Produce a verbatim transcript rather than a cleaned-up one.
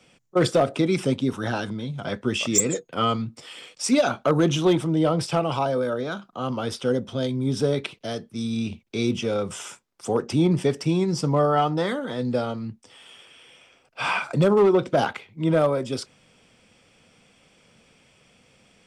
First off, Kitty, thank you for having me. I appreciate it. Um, so yeah, originally from the Youngstown, Ohio area. Um, I started playing music at the age of fourteen, fifteen, somewhere around there. And um, I never really looked back. You know, it just